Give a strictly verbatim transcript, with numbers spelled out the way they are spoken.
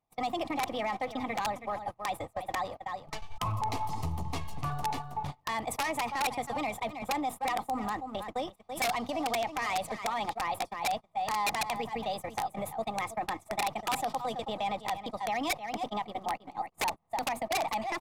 And I think it turned out to be around thirteen hundred dollars worth of prizes was the value. The value. Um, as far as I, how I chose the winners, I've run this throughout a whole month, basically. So I'm giving away a prize, or drawing a prize, I should say, uh, about every three days or so. And this whole thing lasts for a month, so that I can also hopefully get the advantage of people sharing it and picking up even more emails. So, so far so good. I'm happy.